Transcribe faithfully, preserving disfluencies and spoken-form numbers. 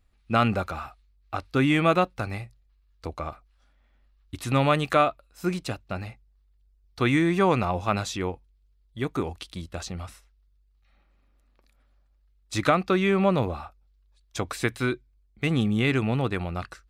なんだかあっという間だったねとか、いつの間にか過ぎちゃったねというようなお話をよくお聞きいたします。時間というものは直接目に見えるものでもなく、